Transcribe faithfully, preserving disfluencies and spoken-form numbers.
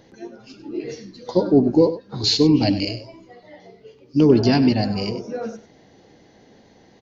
ko ubwo busumbane n'uburyamirane